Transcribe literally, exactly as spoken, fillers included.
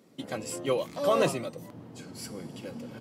いい感じです。要は変わんないです今と。ちょっとすごい綺麗だったね。